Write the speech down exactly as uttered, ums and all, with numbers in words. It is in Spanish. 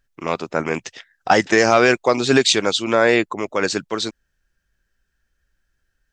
No, totalmente. Ahí te deja ver cuando seleccionas una E, como cuál es el porcentaje